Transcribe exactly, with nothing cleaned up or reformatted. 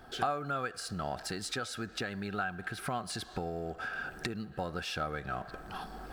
Oh, no, it's not. It's just with Jamie Laing, because Francis Ball didn't bother showing up.